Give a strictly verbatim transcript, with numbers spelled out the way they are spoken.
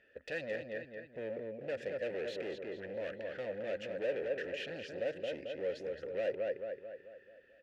Tanya, whom nothing ever escaped, remarked how much redder Trushank's left cheek was than her right.